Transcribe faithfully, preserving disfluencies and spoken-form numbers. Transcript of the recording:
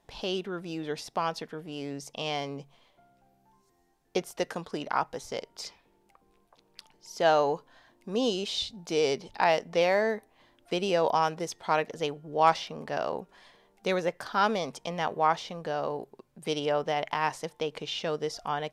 paid reviews or sponsored reviews, and it's the complete opposite. So Miche did uh, their video on this product is a wash and go. There was a comment in that wash and go video that asked if they could show this on a